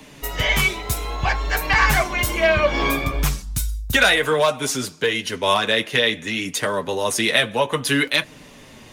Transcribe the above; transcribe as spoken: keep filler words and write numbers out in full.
Hey, what's the matter with you? G'day everyone, this is B Jamide, aka the Terrible Aussie, and welcome to... Ep-